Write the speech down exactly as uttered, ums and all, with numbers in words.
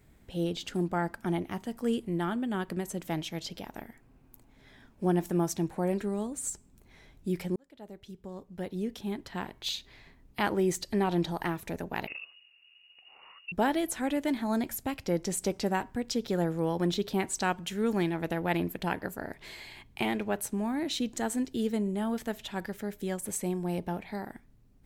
Paige to embark on an ethically non-monogamous adventure together. One of the most important rules? You can look at other people, but you can't touch. At least, not until after the wedding. But it's harder than Helen expected to stick to that particular rule when she can't stop drooling over their wedding photographer. And what's more, she doesn't even know if the photographer feels the same way about her.